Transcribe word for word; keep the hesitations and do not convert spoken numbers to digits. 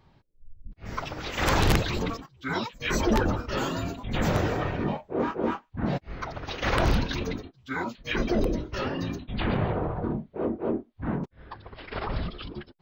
Death.